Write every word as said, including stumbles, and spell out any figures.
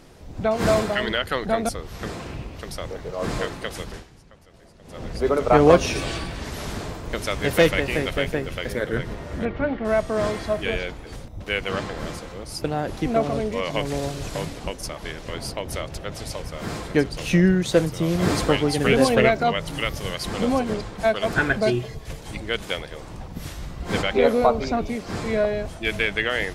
Down, down, down. Coming now, come, down, come, down. Come, come south. Okay, come, come south. Come south. We're going to wrap. Watch. Come south. They're faking. They're faking. They're faking. They're trying to wrap around south. Yeah, yeah. They're they're wrapping around south. But keep no, on. Well, hold, hold, hold south here, boys. Hold south. Defensive, hold south. Yo, Q seventeen is probably going to be this. Spread out to the west. Spread out to the west. Spread out to the west. Spread out to the west. You can go down the hill. They're back yeah, go southeast. Yeah, yeah. Yeah, they're they're going.